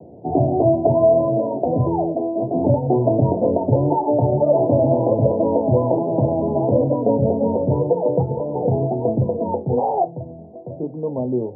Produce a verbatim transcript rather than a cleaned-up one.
Signo Maleo.